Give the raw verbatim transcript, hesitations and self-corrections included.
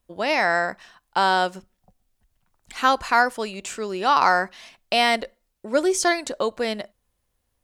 aware of how powerful you truly are and really starting to open